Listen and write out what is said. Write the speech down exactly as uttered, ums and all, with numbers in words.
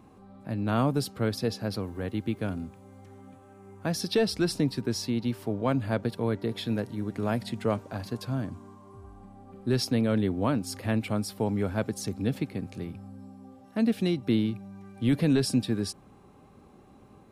And now this process has already begun. I suggest listening to the C D for one habit or addiction that you would like to drop at a time. Listening only once can transform your habit significantly. And if need be, you can listen to this